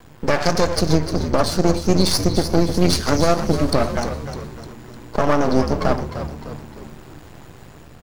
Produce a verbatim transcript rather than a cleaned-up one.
দেখা যাচ্ছে যে বছরে তিরিশ থেকে পঁয়ত্রিশ হাজার কোটি টাকা কমানো যেতে পারে।